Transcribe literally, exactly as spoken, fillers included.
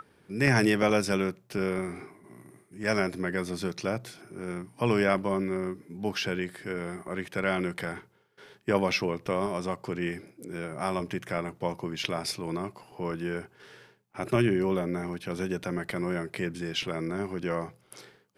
Néhány évvel ezelőtt jelent meg ez az ötlet. Valójában Bokserik, a Richter elnöke javasolta az akkori államtitkárnak, Palkovics Lászlónak, hogy hát nagyon jó lenne, hogyha az egyetemeken olyan képzés lenne, hogy a,